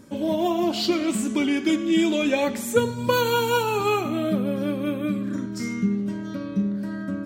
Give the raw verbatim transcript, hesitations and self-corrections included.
Ваше зблідніло, як смерть,